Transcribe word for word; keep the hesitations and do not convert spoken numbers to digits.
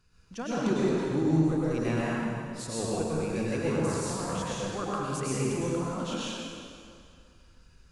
John Dewey moved quickly now, so quickly that they were astonished at the work he was able to accomplish.